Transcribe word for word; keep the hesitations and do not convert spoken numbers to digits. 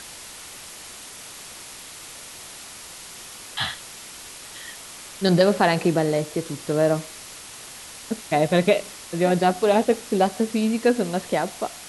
Non devo fare anche i balletti e tutto, vero? Ok, perché abbiamo già appurato che sul lato fisico sono una schiappa.